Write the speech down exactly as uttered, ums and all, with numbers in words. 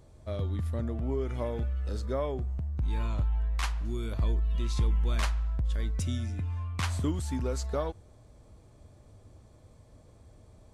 Uh, we from the wood, ho. Let's go. Yeah, wood, ho. This your boy, Trey Teasy. Susie, let's go.